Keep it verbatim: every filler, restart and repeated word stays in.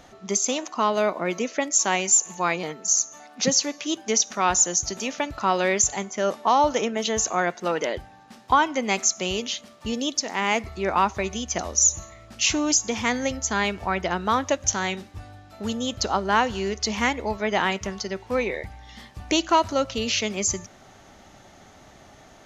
the same color or different size variants. Just repeat this process to different colors until all the images are uploaded. On the next page, you need to add your offer details. Choose the handling time or the amount of time we need to allow you to hand over the item to the courier. Pickup location is a